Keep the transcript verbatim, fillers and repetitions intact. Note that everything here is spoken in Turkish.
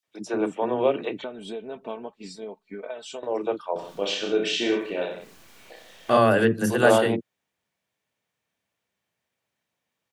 Bir telefonu var, ekran üzerine parmak izni okuyor. En son orada kaldı. Başka da bir şey yok yani. Aa evet, Bu mesela da şey hani